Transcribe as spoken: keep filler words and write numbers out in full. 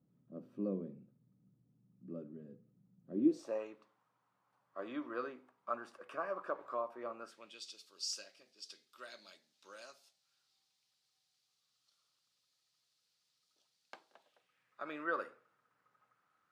a flowing blood red. Are you saved? Are you really understand? Can I have a cup of coffee on this one just, just for a second, just to grab my breath? I mean, really.